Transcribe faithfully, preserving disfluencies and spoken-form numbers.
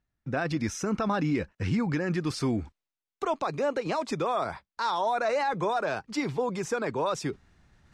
Cidade de Santa Maria, Rio Grande do Sul. Propaganda em outdoor. A hora é agora. Divulgue seu negócio.